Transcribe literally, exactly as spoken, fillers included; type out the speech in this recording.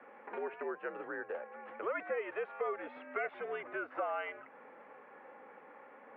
More storage under the rear deck. And let me tell you, this boat is specially designed